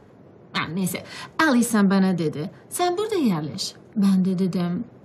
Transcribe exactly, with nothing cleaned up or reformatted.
Ha, neyse. Ali sen bana dedi. Sen burada yerleş. Ben de dedim.